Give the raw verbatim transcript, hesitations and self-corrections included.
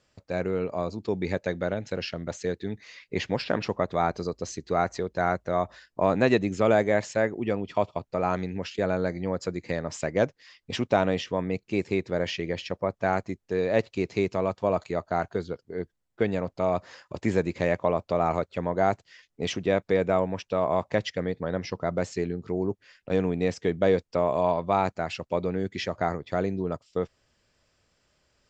erről az utóbbi hetekben rendszeresen beszéltünk, és most sem sokat változott a szituáció, tehát a, a negyedik Zalaegerszeg ugyanúgy hat-hat talál, mint most jelenleg nyolcadik helyen a Szeged, és utána is van még két hétvereséges csapat, tehát itt egy-két hét alatt valaki akár közve, könnyen ott a, a tizedik helyek alatt találhatja magát, és ugye például most a, a Kecskemét, majd nem soká beszélünk róluk, nagyon úgy néz ki, hogy bejött a, a váltás a padon, ők is akár, hogyha elindulnak föl,